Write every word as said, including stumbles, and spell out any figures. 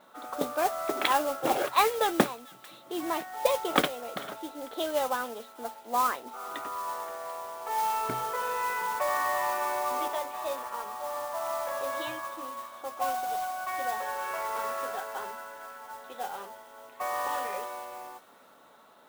Creeper. Now we'll go for the Enderman. He's my second favorite. He can carry around this the slime. Because his um his hands can hook onto the to the um to the um to the um corners.